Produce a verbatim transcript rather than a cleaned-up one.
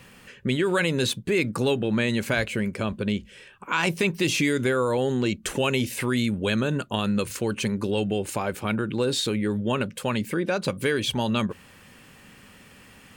I mean, you're running this big global manufacturing company. I think this year there are only twenty-three women on the Fortune Global five hundred list. So you're one of twenty-three. That's a very small number.